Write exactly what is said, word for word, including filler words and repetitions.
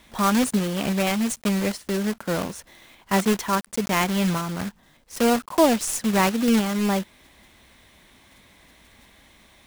upon his knee and ran his fingers through her curls as he talked to Daddy and Mama. So of course Raggedy Ann liked